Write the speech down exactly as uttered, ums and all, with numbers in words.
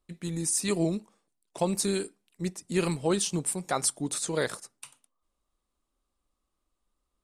Sensibilisierung kommt sie mit ihrem Heuschnupfen ganz gut zurecht.